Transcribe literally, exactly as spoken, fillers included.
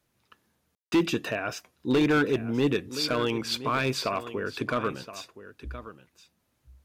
Digitask later admitted selling spy software to governments.